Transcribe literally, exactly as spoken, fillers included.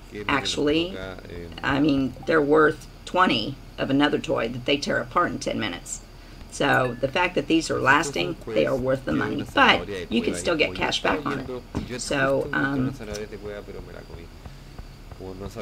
Actually, I mean, they're worth twenty of another toy that they tear apart in ten minutes. So the fact that these are lasting, they are worth the money. But you can still get cash back on it. So, um,